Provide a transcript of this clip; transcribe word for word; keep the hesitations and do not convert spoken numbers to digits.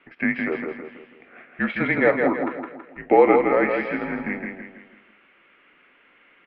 Day seven. You're sitting at work. You bought a nice cinnamon bean.